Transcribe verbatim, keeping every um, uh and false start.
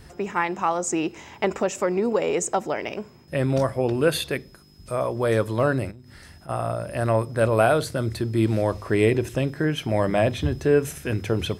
behind policy and push for new ways of learning. A more holistic uh, way of learning uh, and uh, that allows them to be more creative thinkers, more imaginative in terms of